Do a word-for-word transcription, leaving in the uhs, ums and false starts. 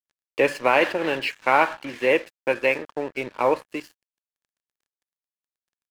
Des Weiteren entsprach die Selbstversenkung in Aussichtslosigkeit